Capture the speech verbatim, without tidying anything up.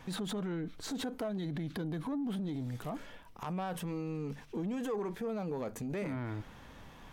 소설을 쓰셨다는 얘기도 있던데 그건 무슨 얘기입니까? 아마 좀 은유적으로 표현한 것 같은데 음.